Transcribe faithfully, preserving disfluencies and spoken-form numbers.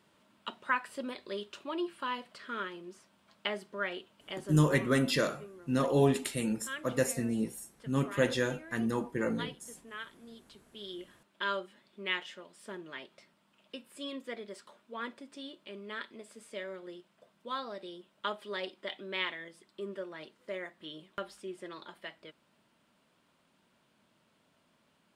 approximately twenty-five times as bright as a No adventure, no old kings or destinies, no treasure and no pyramids. Light does not need to be of natural sunlight. It seems that it is quantity and not necessarily quality of light that matters in the light therapy of seasonal affective.